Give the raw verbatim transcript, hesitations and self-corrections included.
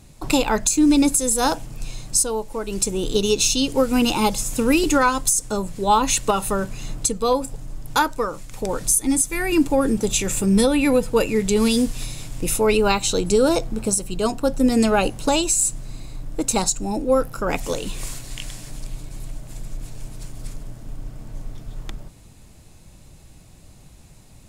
Okay, our two minutes is up. So according to the idiot sheet, we're going to add three drops of wash buffer to both upper ports. And it's very important that you're familiar with what you're doing before you actually do it, because if you don't put them in the right place, the test won't work correctly.